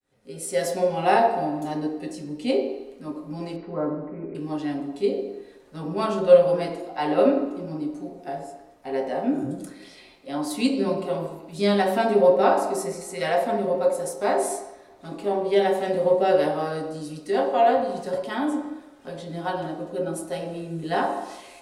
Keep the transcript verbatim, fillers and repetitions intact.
Et c'est à ce moment-là qu'on a notre petit bouquet. Donc mon époux a un bouquet et moi j'ai un bouquet. Donc moi je dois le remettre à l'homme et mon époux à, à la dame. Mmh. Et ensuite, donc, vient la fin du repas, parce que c'est à la fin du repas que ça se passe. Donc quand vient la fin du repas vers dix-huit heures, par là, dix-huit heures quinze, en général on est à peu près dans ce timing-là.